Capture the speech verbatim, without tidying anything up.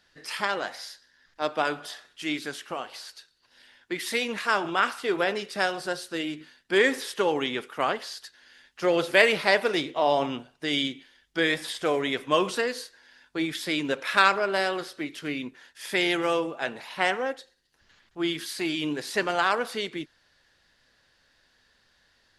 tell us about Jesus Christ. We've seen how Matthew, when he tells us the birth story of Christ, draws very heavily on the birth story of Moses. We've seen the parallels between Pharaoh and Herod. We've seen the similarity between